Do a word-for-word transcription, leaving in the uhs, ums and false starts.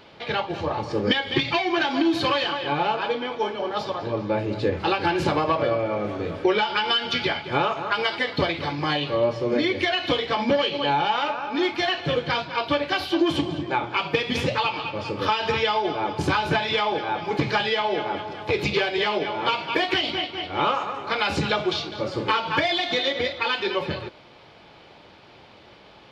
kira ko fura mais bi aw mana min sɔrɔ yan a bɛ min ko ɲɔgɔnna sɔrɔ wallahi cɛ ala k'an ni sababa bɛ o la an k'an jija an ka kɛ tɔrika maa ye n'i kɛra tɔrika mɔgɔ ye n'i kɛra tɔrika a tɔrika sugu sugu a bɛɛ bɛ se ala ma kadiriya o sanzaliya o mutikaliya o tijaniya o a bɛɛ ka ɲi kana si lagosi a bɛɛ lajɛlen bɛ ala de nɔfɛ